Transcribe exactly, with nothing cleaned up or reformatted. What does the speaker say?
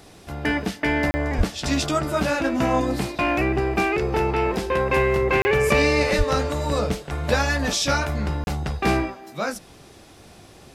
Steh Stunden vor deinem Haus, sieh immer nur deine Schatten. Was?